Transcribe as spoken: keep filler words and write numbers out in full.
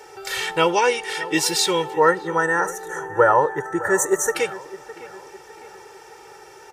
Now, why is this so important, you might ask? Well, it's because it's like a